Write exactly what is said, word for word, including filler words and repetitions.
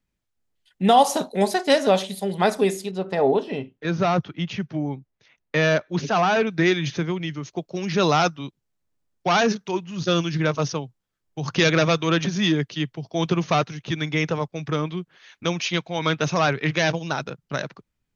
Nossa, com certeza, eu acho que são os mais conhecidos até hoje. Exato. E, tipo, é, o salário deles, você vê o nível, ficou congelado quase todos os anos de gravação. Porque a gravadora dizia que, por conta do fato de que ninguém tava comprando, não tinha como aumentar salário. Eles ganhavam nada pra época.